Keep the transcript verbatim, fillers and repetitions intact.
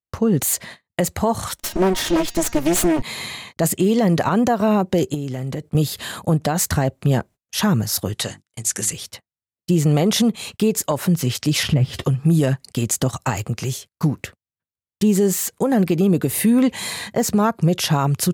Puls. Es pocht mein schlechtes Gewissen. Das Elend anderer beelendet mich und das treibt mir Schamesröte ins Gesicht. Diesen Menschen geht's offensichtlich schlecht und mir geht's doch eigentlich gut. Dieses unangenehme Gefühl, es mag mit Scham zu